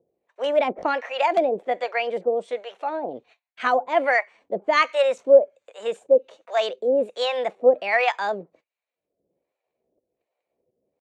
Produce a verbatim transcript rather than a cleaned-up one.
We would have concrete evidence that the Rangers' goal should be fine. However, the fact that his foot, his stick blade is in the foot area of